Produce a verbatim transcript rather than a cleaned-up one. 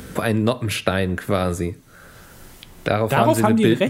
Ein Noppenstein quasi. Darauf, Darauf haben sie, haben die Bild-